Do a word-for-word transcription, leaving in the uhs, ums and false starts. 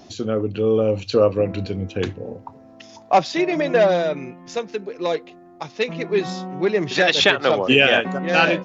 And I would love to have round a dinner table. I've seen him in um, something like, I think it was William Shatner. Shatner one. Yeah, yeah. That, yeah. That is,